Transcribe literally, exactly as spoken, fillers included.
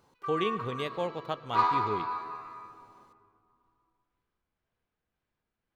ফৰিং ঘৈণীয়েকৰ কথাত মান্তি হৈ